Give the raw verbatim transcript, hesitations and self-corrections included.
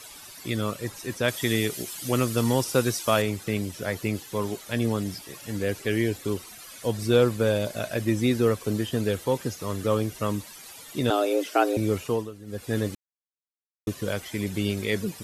You know, it's it's actually one of the most satisfying things I think for anyone in their career to observe a, a disease or a condition they're focused on, going from, you know, you're shrugging your shoulders in the clinic to actually being able to